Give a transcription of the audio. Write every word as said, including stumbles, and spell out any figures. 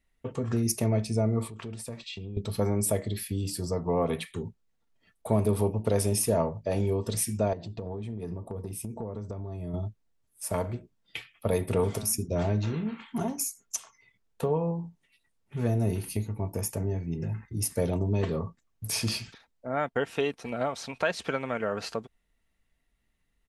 Pra poder esquematizar meu futuro certinho. Eu tô fazendo sacrifícios agora, tipo, quando eu vou pro presencial. É em outra cidade. Então hoje mesmo eu acordei cinco horas da manhã, sabe? Pra ir pra outra Aham. cidade. Mas tô vendo aí o que que acontece da minha vida e esperando o melhor. Ah, perfeito. Não, você não tá esperando o melhor, você tá